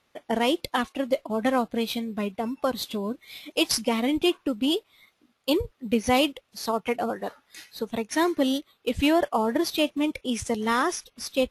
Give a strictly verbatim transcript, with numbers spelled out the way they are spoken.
right after the order operation by dump or store, it's guaranteed to be in desired sorted order. So for example, if your order statement is the last statement